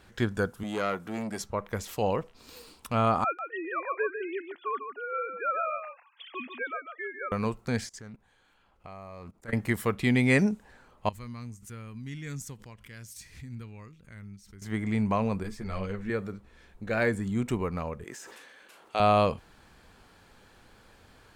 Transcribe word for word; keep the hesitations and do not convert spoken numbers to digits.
that we are doing this podcast for. Uh, uh, thank you for tuning in of amongst the millions of podcasts in the world, and specifically in Bangladesh. You know, every other guy is a YouTuber nowadays. Uh,